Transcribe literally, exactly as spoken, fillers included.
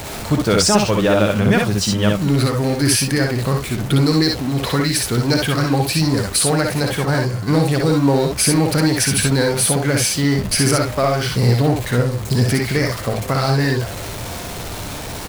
Écoute, Serge Revial, le maire de Tignes. Nous avons décidé à l'époque de nommer notre liste naturellement Tignes, son lac naturel, l'environnement, ses montagnes exceptionnelles, son glacier, ses alpages. Et donc, euh, il était clair qu'en parallèle